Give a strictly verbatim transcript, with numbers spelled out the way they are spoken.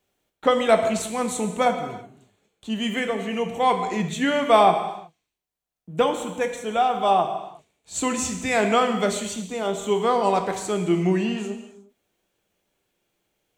comme il a pris soin de son peuple qui vivait dans une opprobre. Et Dieu va, dans ce texte-là, va solliciter un homme, va susciter un sauveur dans la personne de Moïse.